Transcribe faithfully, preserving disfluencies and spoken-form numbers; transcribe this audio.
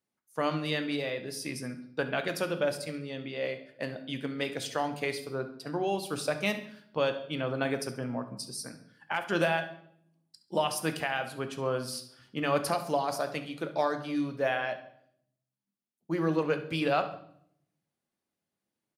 from the N B A this season. The Nuggets are the best team in the N B A, and you can make a strong case for the Timberwolves for second, but you know the Nuggets have been more consistent. After that, lost the Cavs, which was you know a tough loss. I think you could argue that we were a little bit beat up